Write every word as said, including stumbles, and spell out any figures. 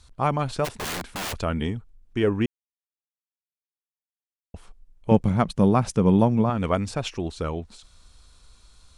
I myself might, for what I knew, be a real, or perhaps the last of a long line of ancestral selves.